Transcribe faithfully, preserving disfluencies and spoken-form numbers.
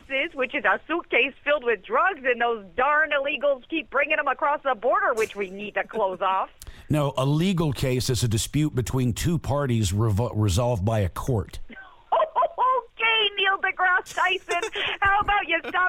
which is a suitcase filled with drugs, and those darn illegals keep bringing them across the border, which we need to close off. No, a legal case is a dispute between two parties revo- resolved by a court. Okay, Neil deGrasse Tyson, how about you stop